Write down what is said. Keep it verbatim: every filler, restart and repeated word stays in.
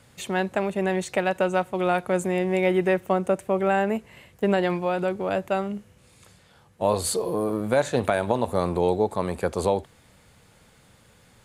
És mentem, úgyhogy nem is kellett azzal foglalkozni, hogy még egy időpontot foglalni, úgyhogy nagyon boldog voltam. Az versenypályán vannak olyan dolgok, amiket az autó